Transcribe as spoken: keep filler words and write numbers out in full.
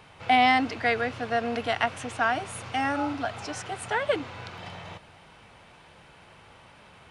and a great way for them to get exercise. And let's just get started.